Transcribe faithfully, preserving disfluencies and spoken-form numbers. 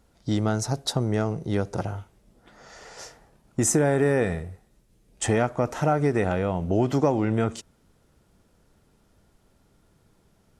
이만 사천 명이었더라. 이스라엘의 죄악과 타락에 대하여 모두가 울며